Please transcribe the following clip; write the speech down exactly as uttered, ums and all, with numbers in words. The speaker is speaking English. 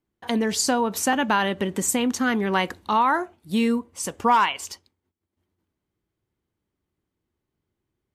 and they're so upset about it, but at the same time, you're like, are you surprised?